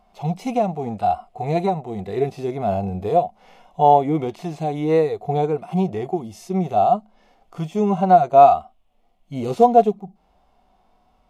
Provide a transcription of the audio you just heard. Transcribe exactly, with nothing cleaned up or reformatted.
정책이 안 보인다, 공약이 안 보인다 이런 지적이 많았는데요. 어, 요 며칠 사이에 공약을 많이 내고 있습니다. 그중 하나가 이 여성가족부